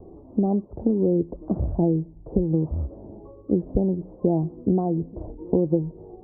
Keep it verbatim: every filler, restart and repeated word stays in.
Nant clywyd achau culwch, Ewthanasia, maip o ddyf.